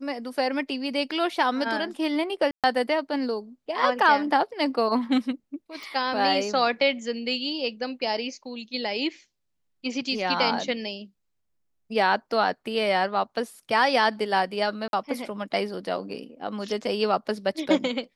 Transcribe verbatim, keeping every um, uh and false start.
में दोपहर में टीवी देख लो, शाम में हाँ। तुरंत खेलने निकल जाते थे अपन लोग, क्या और क्या। काम था अपने को। कुछ काम नहीं, भाई सॉर्टेड जिंदगी एकदम, प्यारी स्कूल की लाइफ, किसी चीज की याद, टेंशन नहीं। याद तो आती है यार, वापस क्या याद दिला दिया, अब मैं वापस ट्रोमेटाइज हो जाऊंगी, अब मुझे चाहिए वापस बचपन।